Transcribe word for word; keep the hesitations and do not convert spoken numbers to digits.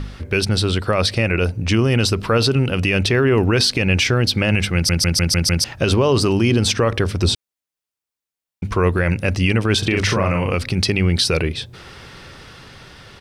businesses across Canada, Julian is the president of the Ontario Risk and Insurance Management, as well as the lead instructor for the program at the University of Toronto of Continuing Studies.